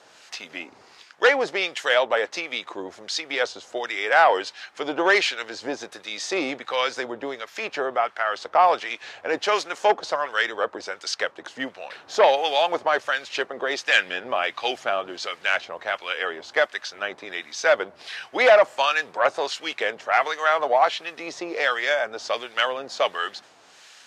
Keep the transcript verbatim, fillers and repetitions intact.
T V. Ray was being trailed by a T V crew from C B S's forty-eight hours for the duration of his visit to D C because they were doing a feature about parapsychology and had chosen to focus on Ray to represent the skeptic's viewpoint. So, along with my friends Chip and Grace Denman, my co-founders of National Capital Area Skeptics in nineteen eighty-seven, we had a fun and breathless weekend traveling around the Washington, D C area and the southern Maryland suburbs,